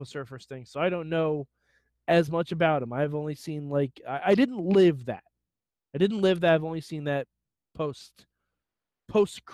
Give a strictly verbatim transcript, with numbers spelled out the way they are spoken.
surfers thing, so I don't know as much about them. I've only seen like I, I didn't live that. I didn't live that. I've only seen that post post